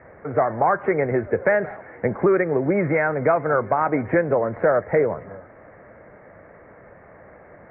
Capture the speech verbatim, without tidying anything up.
are marching in his defense, including Louisiana Governor Bobby Jindal and Sarah Palin.